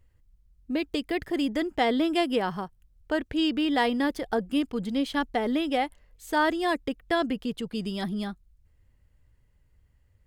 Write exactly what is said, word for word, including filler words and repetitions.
में टिकट खरीदन पैह्लें गै गेआ हा पर फ्ही बी लाइना च अग्गें पुज्जने शा पैह्लें गै सारियां टिकटां बिकी चुकी दियां हियां।